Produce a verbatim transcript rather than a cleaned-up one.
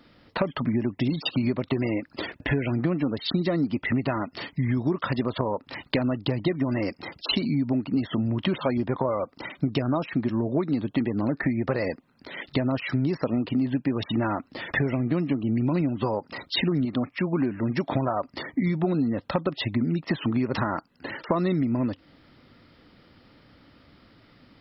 탈투 유력 지지기 버때문에 표랑 경정의 신장이기 표미다 유구를 가지고서 야나 야geb용의 치유봉기니스 무주 사유배가 야나 숭기 로고니도 때문에 그유벌에 야나 숭이 사랑 기니즈비버시나 표랑 경정의 미망 용서 치료니동 주구를 론주 콩라 유봉의 탈답 책임 믹스 숭기가 다 산의 미망의